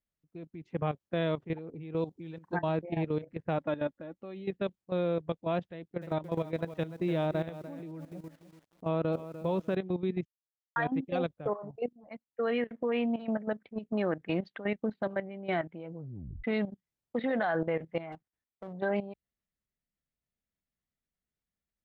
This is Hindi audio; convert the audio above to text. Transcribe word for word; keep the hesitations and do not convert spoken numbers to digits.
के पीछे भागता है और फिर हीरो विलन को मार के हीरोइन के साथ आ जाता है। तो ये सब अ, बकवास टाइप का ड्रामा वगैरह चलते ही आ रहा है बॉलीवुड में। और अ, बहुत सारी मूवीज वैसे, टाइम क्या पे लगता है आपको? स्टोरी स्टोरी कोई नहीं, मतलब ठीक नहीं होती, स्टोरी कुछ समझ ही नहीं आती है, कुछ भी कुछ भी डाल देते हैं। तो जो ये